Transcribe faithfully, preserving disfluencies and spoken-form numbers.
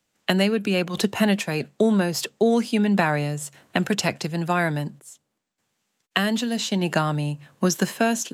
and they would be able to penetrate almost all human barriers and protective environments. Angela Shinigami was the first